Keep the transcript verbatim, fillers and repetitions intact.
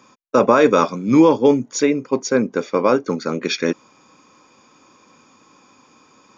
Dabei waren nur rund zehn Prozent der Verwaltungsangestellten.